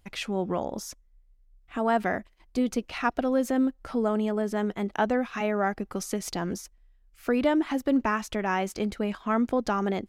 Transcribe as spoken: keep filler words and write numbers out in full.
sexual roles. However, due to capitalism, colonialism, and other hierarchical systems, freedom has been bastardized into a harmful dominant